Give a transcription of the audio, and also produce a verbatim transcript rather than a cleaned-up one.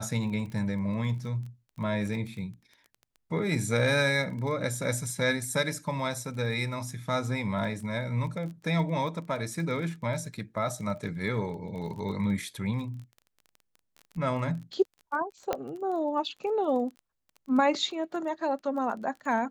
sem ninguém entender muito, mas enfim. Pois é, boa, essa, essa série, séries como essa daí não se fazem mais, né? Nunca tem alguma outra parecida hoje com essa que passa na T V ou, ou- ou no streaming? Não, né? Que passa? Não, acho que não. Mas tinha também aquela Toma lá da cá.